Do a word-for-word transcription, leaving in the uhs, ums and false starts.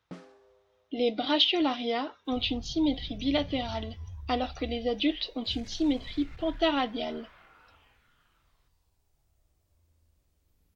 Les Brachyolarias ont une symétrie bilatérale, alors que les adultes ont une symétrie pentaradiale.